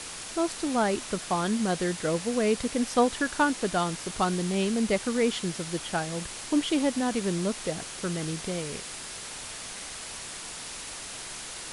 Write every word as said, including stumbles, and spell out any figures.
Most delight, the fond mother drove away to consult her confidants upon the name and decorations of the child, whom she had not even looked at for many days.